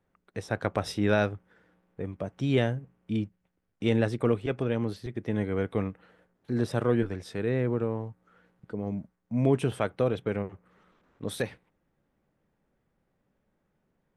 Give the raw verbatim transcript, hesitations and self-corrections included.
esa capacidad de empatía y, y en la psicología podríamos decir que tiene que ver con el desarrollo del cerebro, como muchos factores, pero no sé.